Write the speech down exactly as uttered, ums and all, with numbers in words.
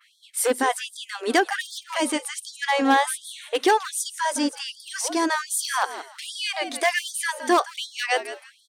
スーパー ジーティー の見どころに解説してもらいます。え今日もスーパー ジーティー 公式アナウンサー ピーエル 北上さんと出来上がって